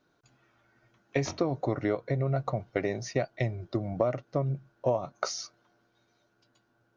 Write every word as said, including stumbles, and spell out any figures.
Esto ocurrió en una conferencia en Dumbarton Oaks.